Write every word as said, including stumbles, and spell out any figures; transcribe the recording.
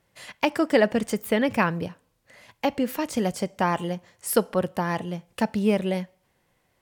Ecco che la percezione cambia. È più facile accettarle, sopportarle, capirle.